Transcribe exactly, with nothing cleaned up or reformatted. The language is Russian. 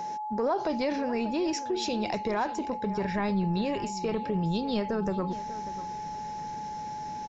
Была поддержана идея исключения операций по поддержанию мира из сферы применения этого договора.